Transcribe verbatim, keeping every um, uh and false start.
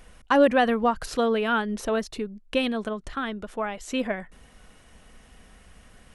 I would rather walk slowly on so as to gain a little time before I see her.